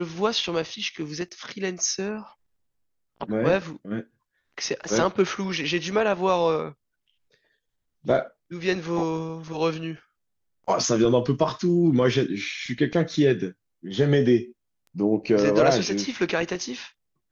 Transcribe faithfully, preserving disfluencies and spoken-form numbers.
Je vois sur ma fiche que vous êtes freelancer. Ouais, Ouais, vous, ouais, c'est c'est un ouais. peu flou. J'ai j'ai du mal à voir euh, Bah, d'où viennent vos, vos revenus. oh, ça vient d'un peu partout. Moi, j'ai- je suis quelqu'un qui aide. J'aime aider. Donc, Vous euh, êtes dans voilà, je, l'associatif, le caritatif?